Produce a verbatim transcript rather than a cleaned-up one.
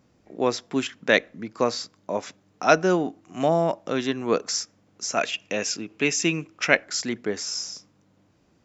was pushed back because of other more urgent works such as replacing track sleepers